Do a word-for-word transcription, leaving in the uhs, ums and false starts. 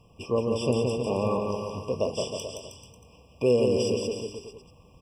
Robinson, uh, but that's barely